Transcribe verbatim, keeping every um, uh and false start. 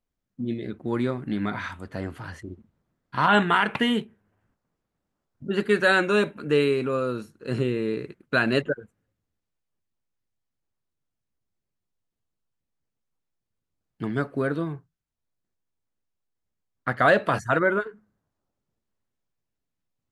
Ni Mercurio, ni Marte. Ah, pues está bien fácil. Ah, Marte. Pensé que estaba hablando de, de los eh, planetas. No me acuerdo. Acaba de pasar, ¿verdad?